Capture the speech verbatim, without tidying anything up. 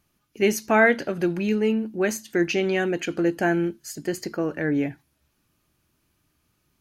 It is part of the Wheeling, West Virginia Metropolitan Statistical Area.